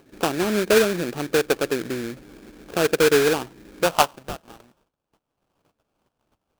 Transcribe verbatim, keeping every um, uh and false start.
ก่อนหน้านี้ก็ยังเห็นทำตัวปกติดีใครจะไปรู้ล่ะว่าเขา